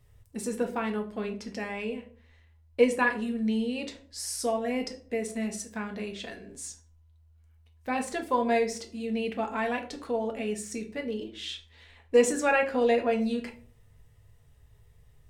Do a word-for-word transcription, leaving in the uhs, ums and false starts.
this is the final point today, is that you need solid business foundations. First and foremost, you need what I like to call a super niche. This is what I call it when you